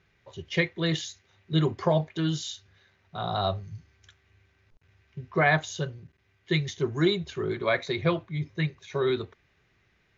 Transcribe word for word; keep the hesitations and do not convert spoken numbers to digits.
of checklists, little prompters, um, graphs and things to read through to actually help you think through the